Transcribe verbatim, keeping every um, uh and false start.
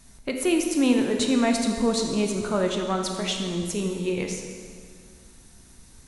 It seems to me that the two most important years in college are one's freshman and senior years.